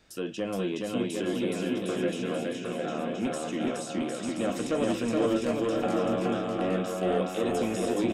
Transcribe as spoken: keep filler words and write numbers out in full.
So generally, so generally, generally it's in professional uh, mixed studio. Now for television work um, and for editing suite,